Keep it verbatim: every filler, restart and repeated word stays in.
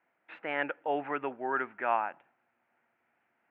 stand over the Word of God.